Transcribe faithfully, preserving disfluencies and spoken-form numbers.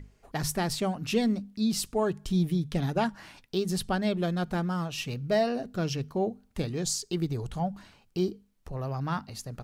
La station Gin eSport T V Canada est disponible notamment chez Bell, Cogeco, TELUS et Vidéotron. Et pour le moment, et c'est important,